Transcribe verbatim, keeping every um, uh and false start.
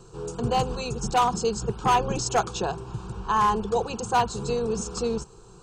And then we started the primary structure, and what we decided to do was to